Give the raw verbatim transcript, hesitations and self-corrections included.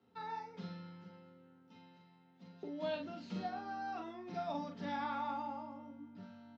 when the sun goes down.